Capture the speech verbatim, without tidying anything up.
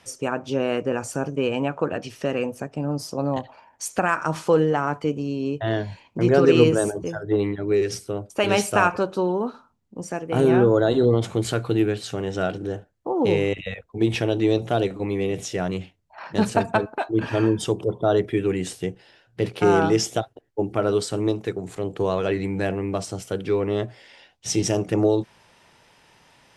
spiagge della Sardegna, con la differenza che non sono stra-affollate di, Eh, è un di grande problema in turisti. Sardegna questo, Sei mai l'estate. stato tu in Sardegna? Allora, io conosco un sacco di persone sarde Uh, e cominciano a diventare come i veneziani, nel senso che cominciano a non sopportare più i turisti, perché ah, l'estate, con- paradossalmente, confronto a magari l'inverno in bassa stagione, si sente molto